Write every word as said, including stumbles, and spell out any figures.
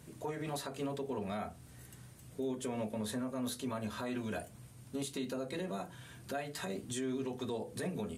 小指の先のところが包丁のこの背中の隙間に入るぐらいにしていただければ、だいたいじゅうろくどぜん後に